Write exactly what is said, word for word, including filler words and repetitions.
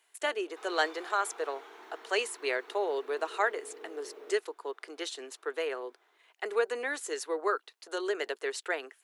Studied at the London Hospital, a place we are told where the hardest and most difficult conditions prevailed, and where the nurses were worked to the limit of their strength.